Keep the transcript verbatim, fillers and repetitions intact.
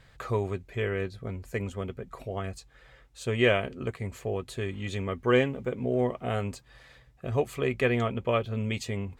COVID period when things went a bit quiet. So yeah, looking forward to using my brain a bit more and hopefully getting out and about and meeting